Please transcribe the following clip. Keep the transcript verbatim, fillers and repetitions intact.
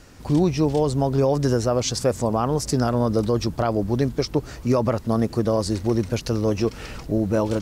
koji uđu u voz mogli ovde da završe sve formalnosti, naravno da dođu pravo u Budimpeštu i obratno oni koji dolaze iz Budimpešte da dođu u Beograd.